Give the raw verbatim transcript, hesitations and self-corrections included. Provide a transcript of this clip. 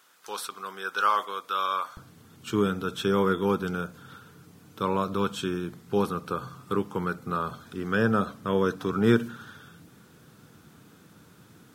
Posebno mi je drago da čujem da će i ove godine doći poznata rukometna imena na ovaj turnir.